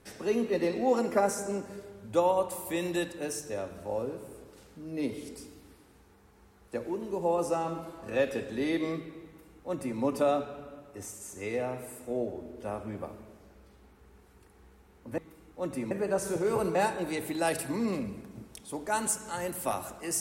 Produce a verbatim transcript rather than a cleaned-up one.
Bringt ihr den Uhrenkasten, dort findet es der Wolf nicht. Der Ungehorsam rettet Leben und die Mutter ist sehr froh darüber. Und wenn, und die, wenn wir das so hören, merken wir vielleicht, hm, so ganz einfach ist